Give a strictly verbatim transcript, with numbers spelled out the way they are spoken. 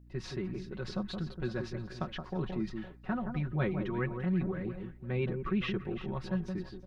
'Tis see that a substance possessing such qualities cannot be weighed or in any way made appreciable to our senses.